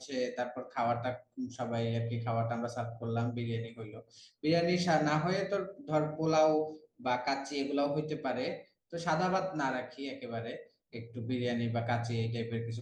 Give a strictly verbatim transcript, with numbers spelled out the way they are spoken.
হচ্ছে তারপর খাওয়াটা সবাই আর কি খাওয়াটা আমরা সার্ভ করলাম, বিরিয়ানি হইলো। বিরিয়ানি না হয়ে তোর ধর পোলাও বা কাচ্চি এগুলাও হইতে পারে, তো সাদা ভাত না রাখি একেবারে, একটু বিরিয়ানি বা কাচ্চি এই টাইপের কিছু